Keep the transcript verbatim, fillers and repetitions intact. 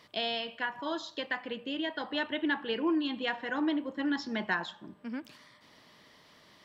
ε, καθώς και τα κριτήρια τα οποία πρέπει να πληρούν οι ενδιαφερόμενοι που θέλουν να συμμετάσχουν. Mm-hmm.